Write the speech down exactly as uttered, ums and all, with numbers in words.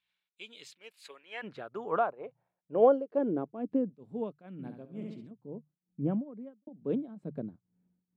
ᱤᱧ ᱥᱢᱤᱛᱷᱥᱳᱱᱤᱭᱟᱱ ᱡᱟᱫᱩ ᱚᱲᱟᱜ ᱨᱮ ᱱᱚᱣᱟ ᱞᱮᱠᱟᱱ ᱱᱟᱯᱟᱭ ᱛᱮ ᱫᱚᱦᱚ ᱟᱠᱟᱱ ᱱᱟᱜᱟᱢᱤᱭᱟᱹ ᱪᱤᱱᱦᱟᱹ ᱠᱚ ᱧᱟᱢᱚᱜ ᱨᱮᱭᱟᱜ ᱫᱚ ᱵᱟᱹᱧ ᱟᱸᱥ ᱟᱠᱟᱱᱟ ᱾